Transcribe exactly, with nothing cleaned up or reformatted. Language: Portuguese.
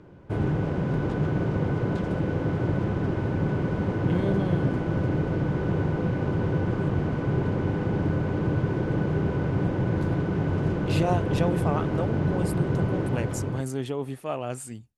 Já, já ouvi falar, não com uma estrutura tão complexa, mas eu já ouvi falar assim.